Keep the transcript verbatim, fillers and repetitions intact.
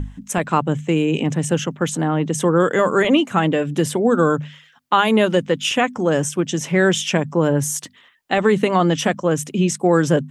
psychopathy, antisocial personality disorder, or, or any kind of disorder, I know that the checklist, which is Hare's checklist, everything on the checklist, he scores a